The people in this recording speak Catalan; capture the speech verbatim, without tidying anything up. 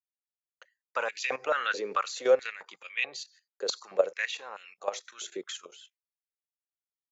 Per exemple, en les inversions en equipaments que es converteixen en costos fixos.